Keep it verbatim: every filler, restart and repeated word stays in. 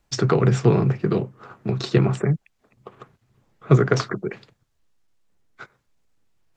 とか俺そうなんだけど、もう聞けません。恥ずかしくて。